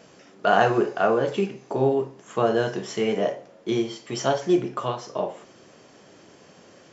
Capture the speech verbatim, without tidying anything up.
but I would I would actually go further to say that it is precisely because of